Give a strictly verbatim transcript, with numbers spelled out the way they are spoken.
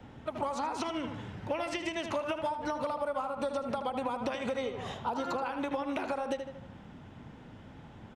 प्रशासन कौन सी जिनिस करते पप न कला भारतीय जनता पार्टी बाध्य आज कलाहांडी बंद डाकरा दे